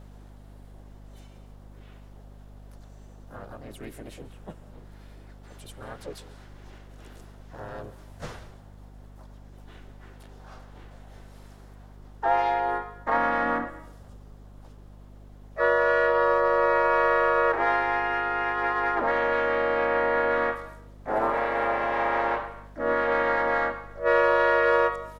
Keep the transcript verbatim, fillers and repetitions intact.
Uh, that needs refinishing. I've just marked it. Um,